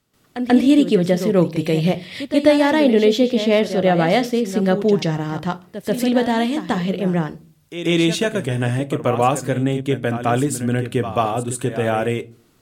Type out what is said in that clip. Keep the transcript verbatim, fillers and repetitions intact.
अंधेरी की वजह से रोक दी गई है। ये तैयारा इंडोनेशिया के शहर सुरयाबाया से सिंगापुर जा रहा था। तफसील बता रहे हैं ताहिर इमरान। एयर एशिया का कहना है कि परवाज करने के पैंतालीस मिनट के बाद उसके तैयारे